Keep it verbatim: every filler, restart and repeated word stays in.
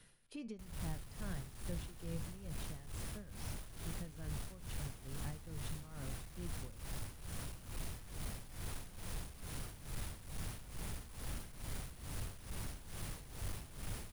She didn't have time, so she gave me a chance first, because unfortunately I go tomorrow to Bigwood.